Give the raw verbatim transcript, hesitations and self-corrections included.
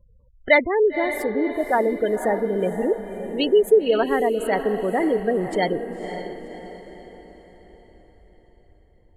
ప్రధానిగా సుదీర్ఘకాలం కొనసాగిన నెహ్రూ విదేశీ వ్యవహారాల శాఖను కూడా నిర్వహించారు.